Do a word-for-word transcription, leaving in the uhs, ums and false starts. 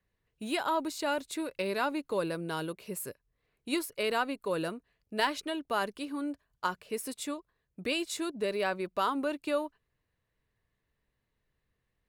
یہِ آبشار چھُ ایراوِکولم نالُک حصہٕ، یُس ایراوِکولم نیشنل پارکہِ ہُنٛد اکھ حصہٕ چھُ بیٚیہِ چھُ دٔریاوِ پامبر کٮ۪و